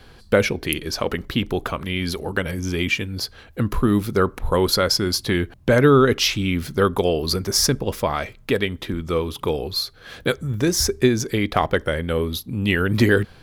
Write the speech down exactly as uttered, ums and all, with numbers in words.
specialty is helping people, companies, organizations improve their processes to better achieve their goals and to simplify getting to those goals. Now, this is a topic that I know is near and dear